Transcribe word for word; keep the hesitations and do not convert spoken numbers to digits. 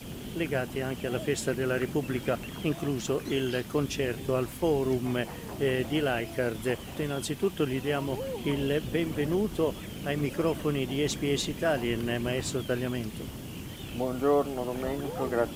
legati anche alla festa della Repubblica, incluso il concerto al forum eh, di Leichhardt. Innanzitutto gli diamo il benvenuto ai microfoni di S B S Italian, maestro Tagliamento. Buongiorno Domenico, grazie